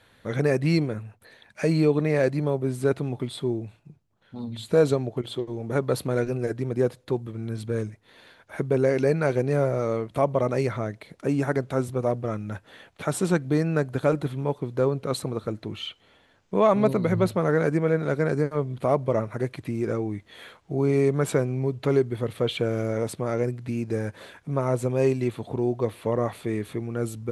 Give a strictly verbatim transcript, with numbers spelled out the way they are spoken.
اغاني قديمه. اي اغنيه قديمه وبالذات ام كلثوم. مم. الاستاذه ام كلثوم، بحب اسمع الاغاني القديمه ديت، التوب بالنسبه لي. بحب ألاقي- لان اغانيها بتعبر عن اي حاجه، اي حاجه انت عايز بتعبر عنها. بتحسسك بانك دخلت في الموقف ده وانت اصلا ما دخلتوش. هو عامة بحب مم. اسمع الاغاني القديمة لان الاغاني القديمة بتعبر عن حاجات كتير قوي. ومثلا مود طالب بفرفشة، اسمع اغاني جديدة مع زمايلي في خروجه، في فرح، في في مناسبة.